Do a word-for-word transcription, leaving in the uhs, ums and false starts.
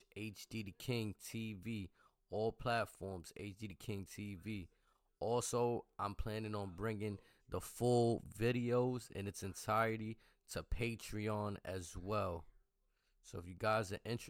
H D the King T V. All platforms, H D the King T V. Also, I'm planning on bringing the full videos in its entirety to Patreon as well. So if you guys are interested,